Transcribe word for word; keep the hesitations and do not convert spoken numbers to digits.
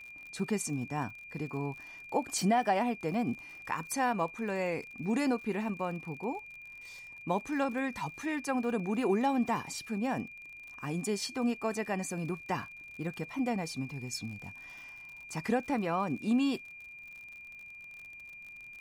좋겠습니다. 그리고 꼭 지나가야 할 때는 그 앞차 머플러의 물의 높이를 한번 보고 머플러를 덮을 정도로 물이 올라온다 싶으면 아 이제 시동이 꺼질 가능성이 높다. 이렇게 판단하시면 되겠습니다. 자, 그렇다면 이미